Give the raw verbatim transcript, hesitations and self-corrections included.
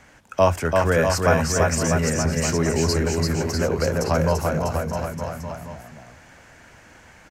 After a career spanning seven years, I'm sure you're also looking for a little bit of time off.